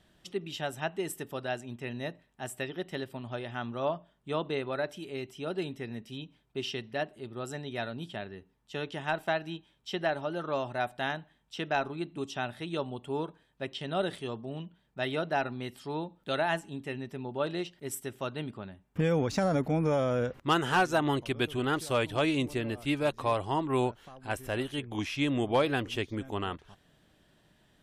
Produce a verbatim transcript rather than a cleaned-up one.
بیش از حد استفاده از اینترنت از طریق تلفن‌های همراه یا به عبارتی اعتیاد اینترنتی به شدت ابراز نگرانی کرده، چرا که هر فردی چه در حال راه رفتن، چه بر روی دوچرخه یا موتور و کنار خیابون و یا در مترو داره از اینترنت موبایلش استفاده میکنه. من هر زمان که بتونم سایت های اینترنتی و کارهام رو از طریق گوشی موبایلم چک میکنم.